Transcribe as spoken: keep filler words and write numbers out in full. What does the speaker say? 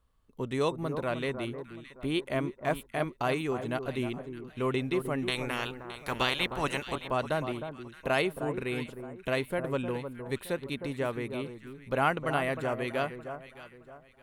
ਉਦਯੋਗ ਮੰਤਰਾਲੇ ਦੀ P M F M E ਯੋਜਨਾ ਅਧੀਨ ਲੋੜੀਂਦੀ ਫੰਡਿੰਗ ਨਾਲ ਕਬਾਇਲੀ ਭੋਜਨ ਉਤਪਾਦਾਂ ਦੀ ਟਰਾਈ ਫੂਡ ਰੇਂਜ ਟ੍ਰਾਈਫੈਡ ਵੱਲੋਂ ਵਿਕਸਤ ਕੀਤੀ ਜਾਵੇਗੀ, ਬ੍ਰਾਂਡ ਬਣਾਇਆ ਜਾਵੇਗਾ।